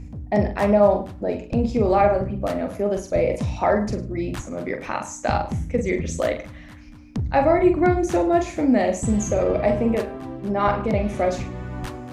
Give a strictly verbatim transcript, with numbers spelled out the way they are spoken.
And I know, like, in Q, a lot of other people I know feel this way. It's hard to read some of your past stuff because you're just like, I've already grown so much from this. And so I think it, not getting frustrated